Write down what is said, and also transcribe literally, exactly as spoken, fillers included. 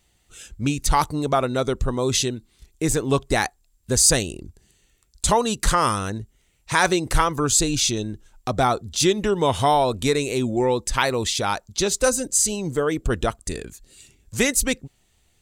Me talking about another promotion isn't looked at the same. Tony Khan having conversation about Jinder Mahal getting a world title shot just doesn't seem very productive. Vince McMahon